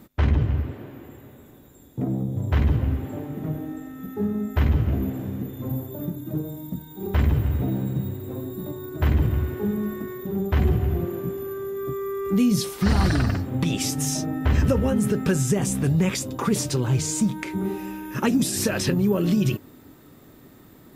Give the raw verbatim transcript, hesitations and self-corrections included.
These flying beasts, the ones that possess the next crystal I seek. Are you certain you are leading?